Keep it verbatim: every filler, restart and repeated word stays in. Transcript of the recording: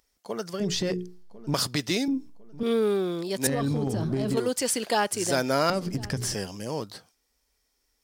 כל הדברים שמכבידים, יצאו החוצה, האבולוציה סילקה הצידה. זנב התקצר מאוד.